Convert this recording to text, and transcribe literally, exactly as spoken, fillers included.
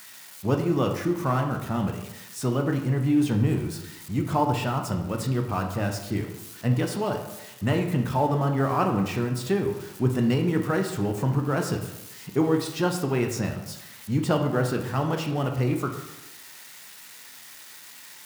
Whether you love true crime or comedy, celebrity interviews or news, you call the shots on what's in your podcast queue. And guess what? Now you can call them on your auto insurance too, with the Name Your Price tool from Progressive. It works just the way it sounds. You tell Progressive how much you want to pay for...